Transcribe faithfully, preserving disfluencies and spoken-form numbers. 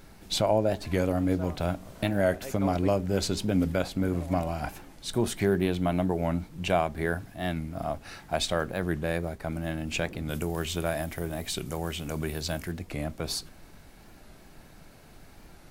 So all that together, I'm able to interact with them. I love this. It's been the best move of my life. School security is my number one job here, and uh, I start every day by coming in and checking the doors that I enter and exit doors, and nobody has entered the campus.